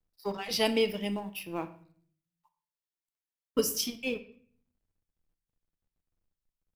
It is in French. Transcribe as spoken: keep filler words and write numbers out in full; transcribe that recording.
Tu sauras jamais vraiment, tu vois? Trop stylé.